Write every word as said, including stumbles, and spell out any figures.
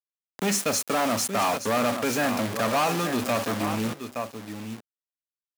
Questa strana statua rappresenta un cavallo dotato di un